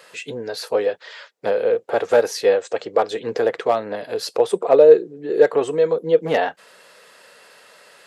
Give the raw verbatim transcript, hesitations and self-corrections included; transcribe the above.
inne swoje perwersje w taki bardziej intelektualny sposób, ale jak rozumiem, nie. nie.